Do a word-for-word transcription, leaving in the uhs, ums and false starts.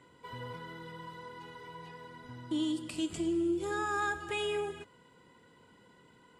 E que tinha